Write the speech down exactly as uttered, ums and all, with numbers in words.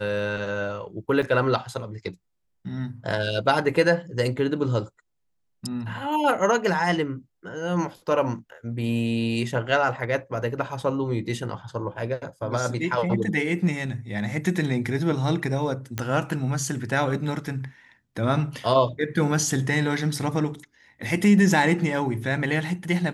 آه وكل الكلام اللي حصل قبل كده. امم آه بعد كده ذا انكريدبل هالك. امم آه راجل عالم آه محترم بيشغل على حاجات، بعد كده حصل له ميوتيشن او حصل له حاجه فبقى بس في في حته بيتحول. ضايقتني هنا، يعني حته الانكريدبل هالك دوت، انت غيرت الممثل بتاعه اد نورتن، تمام، اه جبت ممثل تاني اللي هو جيمس رافالو. الحته دي, دي زعلتني قوي، فاهم؟ اللي هي الحته دي احنا